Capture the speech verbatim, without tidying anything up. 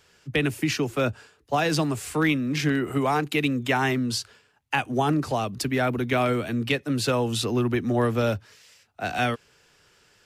beneficial for players on the fringe who, who aren't getting games at one club to be able to go and get themselves a little bit more of a, a, a